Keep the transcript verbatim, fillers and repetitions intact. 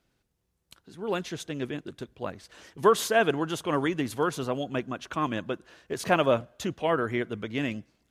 It's a real interesting event that took place. Verse seven, we're just going to read these verses. I won't make much comment, but it's kind of a two-parter here at the beginning.